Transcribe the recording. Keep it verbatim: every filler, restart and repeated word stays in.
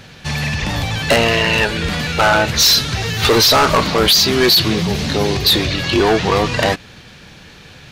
Um, but for the start of our series we will go to Yu-Gi-Oh! World and